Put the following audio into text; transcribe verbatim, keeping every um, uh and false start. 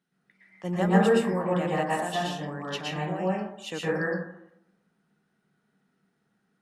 The numbers recorded at that session were China Boy, Sugar,